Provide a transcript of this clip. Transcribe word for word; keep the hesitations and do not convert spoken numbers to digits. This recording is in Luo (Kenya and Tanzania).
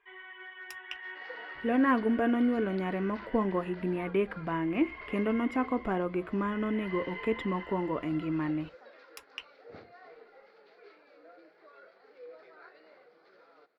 Lorna Agumba nonyuolo nyare mokwongo higini adek bang'e, kendo nochako paro gik ma nonego oket mokwongo e ngimane.